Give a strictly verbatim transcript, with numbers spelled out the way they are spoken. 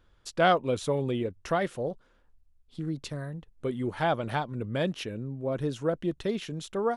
"It's doubtless only a trifle," he returned, "but you haven't happened to mention what his reputation's to